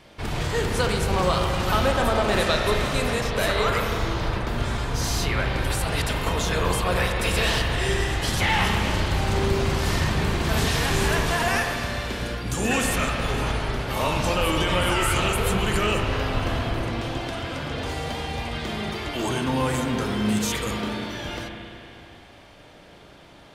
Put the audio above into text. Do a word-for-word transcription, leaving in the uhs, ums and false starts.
ザビー様は飴玉舐めればご機嫌でしたよ。死は許さねえと小十郎様が言っていた。引け！どうした？半端な腕前を晒すつもりか？俺の歩んだ道か？